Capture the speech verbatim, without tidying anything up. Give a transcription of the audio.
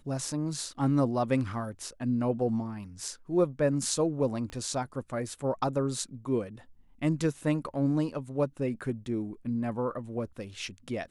Blessings on the loving hearts and noble minds who have been so willing to sacrifice for others' good and to think only of what they could do and never of what they should get.